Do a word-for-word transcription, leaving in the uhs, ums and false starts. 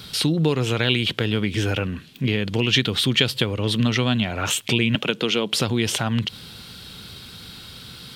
Súbor zrelých peľových zrn je dôležitou súčasťou rozmnožovania rastlín, pretože obsahuje samčie